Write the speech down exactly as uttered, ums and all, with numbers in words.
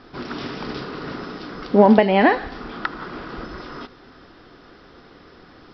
You want banana?